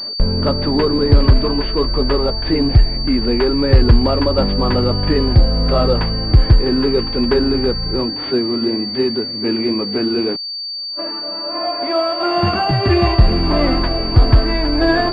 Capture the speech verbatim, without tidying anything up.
Katılır yanı durmuş korkudur tin İze gelmeyelim marmadaş managa pin Kara elli gepten belli gep Ön sevgiliyim dedi belgime belli gep